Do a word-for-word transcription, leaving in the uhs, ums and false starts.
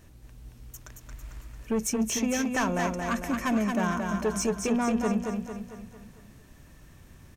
Rwyt ti'n trio'n galed ac yn canu'n dda, ond dwyt ti dim ond yn